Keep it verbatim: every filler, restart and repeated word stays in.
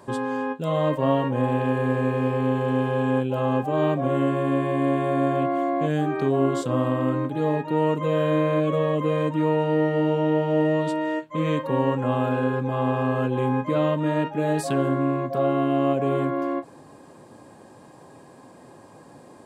Lávame, lávame en tu sangre, oh Cordero de Dios, y con alma limpia me presentaré